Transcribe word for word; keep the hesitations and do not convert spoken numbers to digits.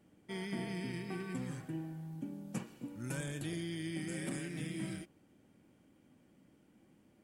Lenny.